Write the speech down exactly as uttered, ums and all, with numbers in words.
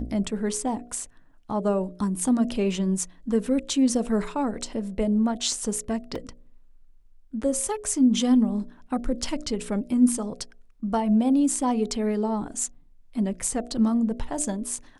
into her sex, although on some occasions the virtues of her heart have been much suspected. The sex in general are protected from insult by many salutary laws, and except among the peasants,